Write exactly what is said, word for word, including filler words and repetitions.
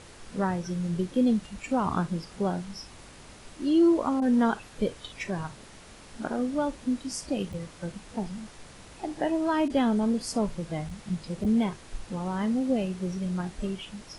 rising and beginning to draw on his gloves. "You are not fit to travel, but are welcome to stay here for the present. Had better lie down on the sofa there and take a nap while I am away visiting my patients.